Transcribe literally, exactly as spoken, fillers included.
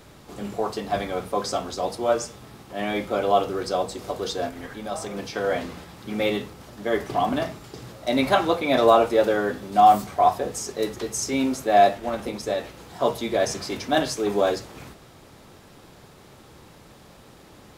important having a focus on results was. And I know you put a lot of the results, you published them in your email signature, and you made it very prominent. And in kind of looking at a lot of the other nonprofits, it, it seems that one of the things that helped you guys succeed tremendously was